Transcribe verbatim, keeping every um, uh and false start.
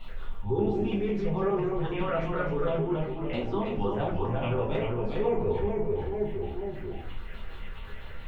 মুছলিমে চহৰৰ স্থানীয় ৰাস্তাৰ বজাৰবোৰ এজন বজাৰ বজাৰৰ বাবে স্বৰ্গ।